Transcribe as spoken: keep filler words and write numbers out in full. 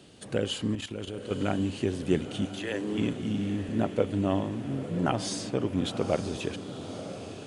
Też myślę, że to dla nich jest wielki dzień i na pewno nas również to bardzo cieszy.